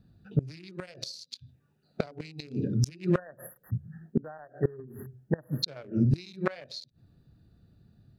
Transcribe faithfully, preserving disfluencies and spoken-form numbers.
the rest that we need, the rest that is necessary, the rest